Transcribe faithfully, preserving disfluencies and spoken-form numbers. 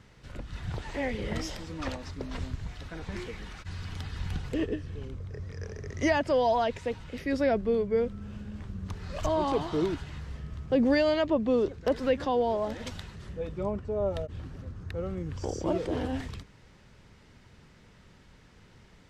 There he is. Yeah, it's a walleye, cause like, it feels like a boot, bro. Oh. What's a boot? Like reeling up a boot. That's what they call walleye. They don't, uh, I don't even see what it. The heck?